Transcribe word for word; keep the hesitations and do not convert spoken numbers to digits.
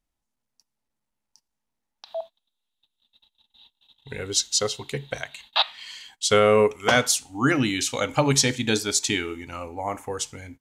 We have a successful kickback. So that's really useful. And public safety does this too. You know, law enforcement,